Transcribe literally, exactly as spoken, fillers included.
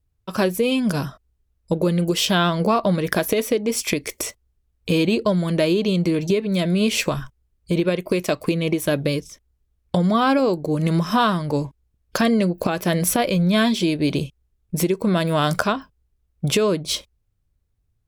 Akazinga ogwo nigushangwa omuri Kasese district eri omunda y'irindiro ry'ebinyamaishwa eri barikweta Queen Elizabeth. Omwaro ogu ni muhango kandi nigukwatanisa enyanja ibiri ziri kumanywa nka George